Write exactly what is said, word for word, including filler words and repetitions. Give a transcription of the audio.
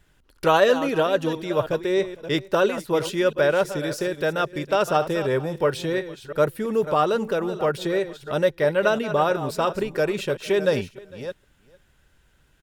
ટ્રાયલની રાહ જોતી વખતે, એકતાલીસ વર્ષીય પેરાસિરિસે તેના પિતા સાથે રહેવું પડશે, કર્ફ્યુનું પાલન કરવું પડશે અને કેનેડાની બહાર મુસાફરી કરી શકશે નહીં.